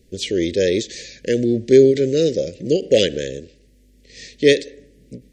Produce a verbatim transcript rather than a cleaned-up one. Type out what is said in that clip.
in three days, and will build another, not by man. Yet